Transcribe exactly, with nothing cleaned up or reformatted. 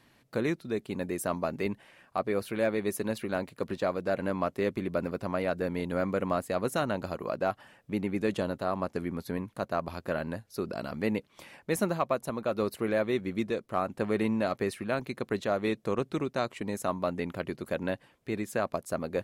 කළ යුතුද කියන දේ සම්බන්ධයෙන් අපේ ඕස්ට්‍රේලියාවේ වෙසෙන ශ්‍රී ලාංකික ප්‍රජාව දරන මතය පිළිබඳව තමයි අද මේ නොවැම්බර් මාසයේ අවසාන අඟහරුවාදා විනිවිද ජනතා මත විමසුමින් කතා බහ කරන්න සූදානම් වෙන්නේ. මේ සඳහා අපත් සමග අද ඕස්ට්‍රේලියාවේ විවිධ ප්‍රාන්තවලින් අපේ ශ්‍රී ලාංකික ප්‍රජාවේ තොරතුරු තාක්ෂණය සම්බන්ධයෙන් කටයුතු කරන පිරිස අපත් සමග